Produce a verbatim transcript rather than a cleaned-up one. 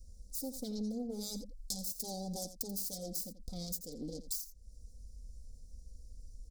So far no word as to that two sides had passed their lips.